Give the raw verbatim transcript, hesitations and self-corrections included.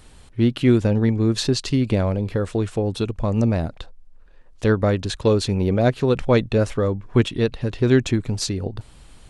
Rikyū then removes his tea gown and carefully folds it upon the mat, thereby disclosing the immaculate white death robe which it had hitherto concealed.